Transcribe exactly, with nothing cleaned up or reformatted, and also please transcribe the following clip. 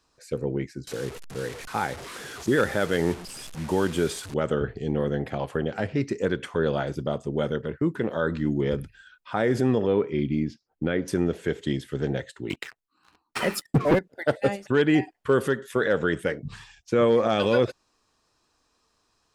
several weeks is very, very high. We are having gorgeous weather in Northern California. I hate to editorialize about the weather, but who can argue with highs in the low eighties, nights in the fifties for the next week? It's pretty, pretty perfect for everything. So, uh, Lois,